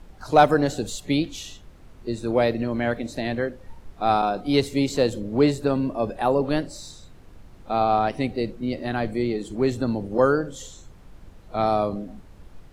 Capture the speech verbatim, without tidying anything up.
cleverness of speech is the way, the New American Standard. Uh, E S V says wisdom of eloquence. Uh, I think that the N I V is wisdom of words. Um,